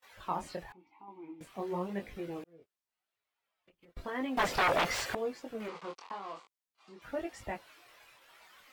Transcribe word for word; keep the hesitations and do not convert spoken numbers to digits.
cost of hotel rooms along the Camino route. If you're planning to stay exclusively in hotels, you could expect